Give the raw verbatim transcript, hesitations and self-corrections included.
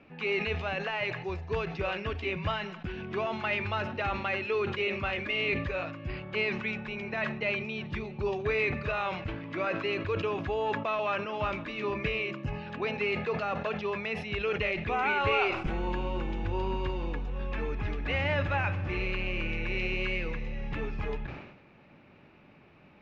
Okay, never lie, cause God, you are not a man. You are my master, my Lord and my maker. Everything that I need, you go welcome. You are the God of all power, no one be your mate. When they talk about your mercy, Lord, I do relate. Oh, oh, Lord, you never fail.